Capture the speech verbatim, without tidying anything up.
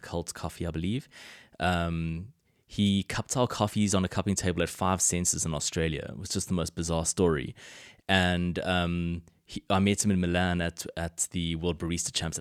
Colts Coffee, I believe. Um, he cupped our coffees on a cupping table at five cents in Australia. It was just the most bizarre story. And um, he, I met him in Milan at at the World Barista Champs